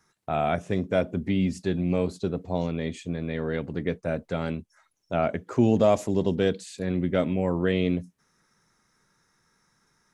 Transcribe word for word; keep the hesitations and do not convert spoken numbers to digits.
Uh, I think that the bees did most of the pollination and they were able to get that done. Uh, it cooled off a little bit and we got more rain